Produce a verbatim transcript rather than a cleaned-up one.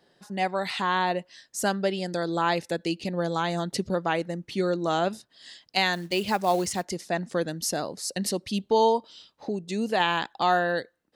never had somebody in their life that they can rely on to provide them pure love, and they have always had to fend for themselves. And so people who do that are